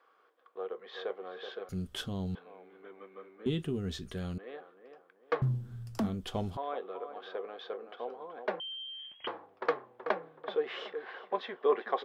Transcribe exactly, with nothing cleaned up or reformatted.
Load up my seven oh seven. Tom mid, where is it down here? And Tom high, load up my seven oh seven Tom high. So once you've built a custom